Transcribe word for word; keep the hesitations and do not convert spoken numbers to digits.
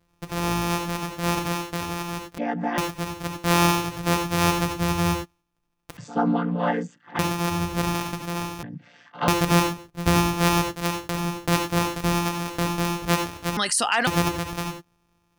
Someone was like, so I don't